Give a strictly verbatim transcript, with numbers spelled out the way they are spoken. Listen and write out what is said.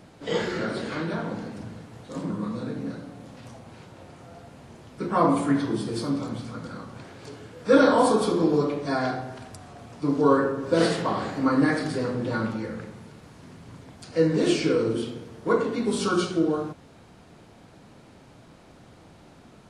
Let's find out. So I'm going to run that again. The problem with free tools, they sometimes time out. Then I also took a look at the word Best Buy in my next example down here. And this shows what do people search for